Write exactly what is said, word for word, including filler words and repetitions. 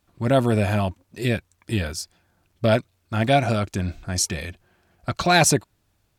whatever the hell it is. But I got hooked and I stayed. A classic